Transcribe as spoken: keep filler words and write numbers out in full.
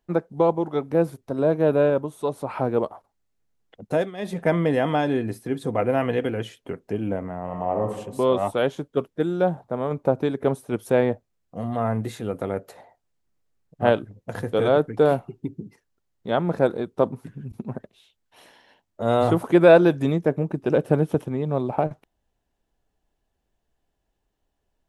عندك بقى برجر جاهز في التلاجة ده، بص أسرع حاجة بقى. طيب ماشي، كمل يا عم، اقلل الستريبس وبعدين اعمل ايه بالعيش التورتيلا؟ ما انا ما اعرفش بص، الصراحه. عيش التورتيلا تمام، انت هتقلي كام ستريبساية؟ وما عنديش الا ثلاثه. حلو. اخر اخر ثلاثه تلاتة. فك. يا عم خل... طب ماشي. اه. شوف كده، قلب دنيتك، ممكن تلاقي تلاتة تانيين ولا حاجة.